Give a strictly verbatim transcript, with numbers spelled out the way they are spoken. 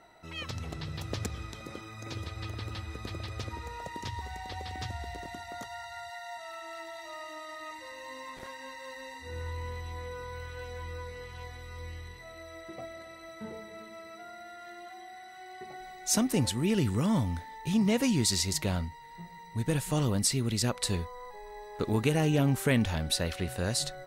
Something's really wrong. He never uses his gun. We better follow and see what he's up to. But we'll get our young friend home safely first.